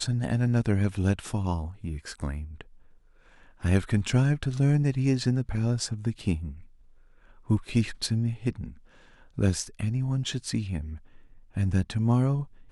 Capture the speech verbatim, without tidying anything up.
and another have let fall," he exclaimed. "I have contrived to learn that he is in the palace of the king, who keeps him hidden, lest anyone should see him, and that tomorrow